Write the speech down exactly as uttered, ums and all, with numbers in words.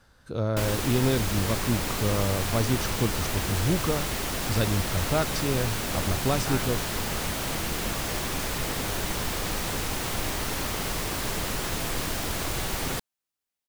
и энергии вокруг возникших только что Фейсбука, за ним ВКонтакте, Одноклассников.